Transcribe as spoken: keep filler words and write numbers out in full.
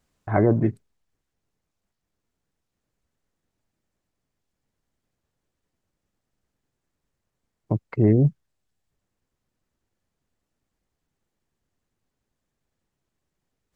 الحاجات دي. اوكي.